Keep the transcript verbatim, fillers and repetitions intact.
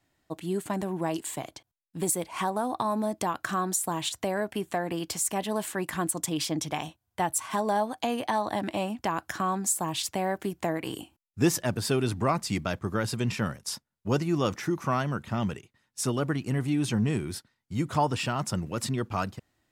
help you find the right fit. Visit helloalma.com slash therapy thirty to schedule a free consultation today. That's helloalma.com slash therapy thirty. This episode is brought to you by Progressive Insurance. Whether you love true crime or comedy, celebrity interviews or news, you call the shots on what's in your podcast.